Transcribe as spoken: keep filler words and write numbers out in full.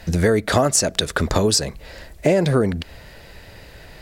the very concept of composing, and her